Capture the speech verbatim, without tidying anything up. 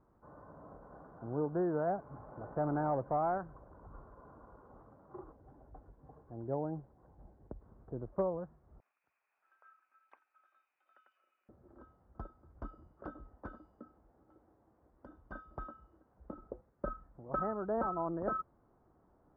And we'll do that by coming out of the fire and going to the fuller. We'll hammer down on this